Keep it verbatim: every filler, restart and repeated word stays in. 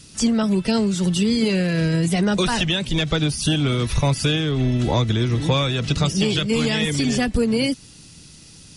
Style marocain aujourd'hui, euh, aussi pas... bien qu'il n'y a pas de style français ou anglais, je crois. Il y a peut-être un style les, japonais. Il y a un style mais... japonais.